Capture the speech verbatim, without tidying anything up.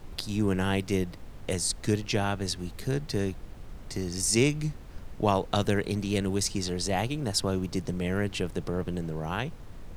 you and I did as good a job as we could to to zig while other Indiana whiskeys are zagging. That's why we did the marriage of the bourbon and the rye.